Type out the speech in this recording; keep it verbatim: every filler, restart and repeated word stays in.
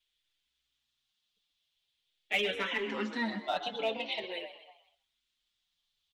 ايوه صح، انت قلت اكيد قريب من حلوان.